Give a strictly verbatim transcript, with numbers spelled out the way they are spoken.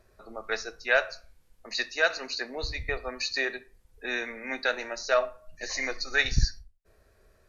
uma peça de teatro, vamos ter teatro, vamos ter música, vamos ter uh, muita animação, acima de tudo é isso.